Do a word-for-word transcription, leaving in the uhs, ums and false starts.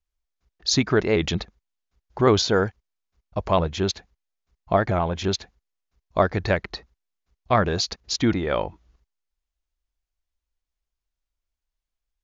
secret agent, grocer, apologist, archaeologist, architect, artist, studio.